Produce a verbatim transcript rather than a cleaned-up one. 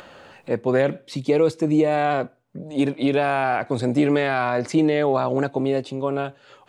Eh, poder, si quiero este día ir, ir a consentirme al cine o a una comida chingona